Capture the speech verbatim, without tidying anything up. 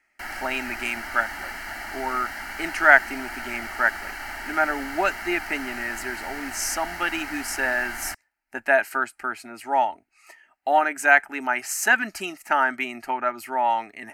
playing the game correctly or interacting with the game correctly. No matter what the opinion is, there's always somebody who says that that first person is wrong. On exactly my seventeenth time being told I was wrong in